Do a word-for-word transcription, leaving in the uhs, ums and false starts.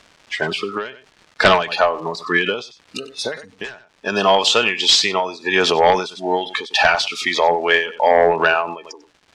transferred, right? Kind of like how North Korea does. Second. Yeah. And then all of a sudden you're just seeing all these videos of all this world catastrophes all the way all around, like